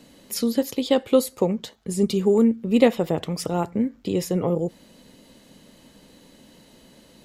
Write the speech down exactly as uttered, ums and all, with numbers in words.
Zusätzlicher Pluspunkt sind die hohen Wiederverwertungsraten, die es in Europa